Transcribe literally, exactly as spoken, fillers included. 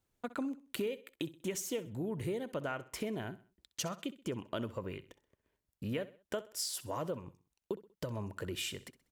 अस्माकं केक् इत्यस्य गूढेन पदार्थेन चाकित्यम् अनुभवेत्, यत् तत् स्वादम् उत्तमं करिष्यति।